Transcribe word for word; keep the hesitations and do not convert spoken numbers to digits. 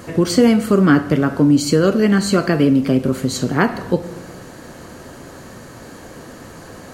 El curs serà informat per la Comissió d'Ordenació Acadèmica i Professorat o